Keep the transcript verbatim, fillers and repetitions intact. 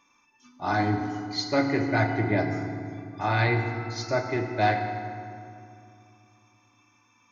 I've stuck it back together. I've stuck it back